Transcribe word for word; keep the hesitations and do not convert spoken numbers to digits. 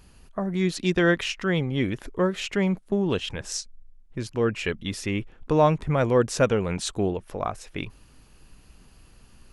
argues either extreme youth or extreme foolishness. His lordship, you see, belonged to my Lord Sutherland's school of philosophy.